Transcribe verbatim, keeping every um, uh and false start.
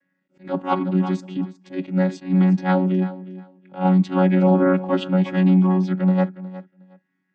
I'll probably just keep taking that same mentality uh, until I get older. Of course, my training goals are going to happen.